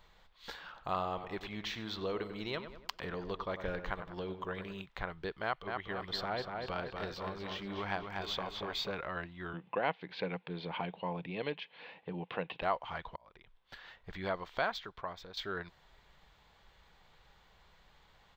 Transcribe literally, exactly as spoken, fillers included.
Um, if you choose low to medium, it'll look like a kind of low grainy kind of bitmap over here on the side, but as long as you have the software set or your graphics set up as a high quality image, it will print it out high quality. If you have a faster processor and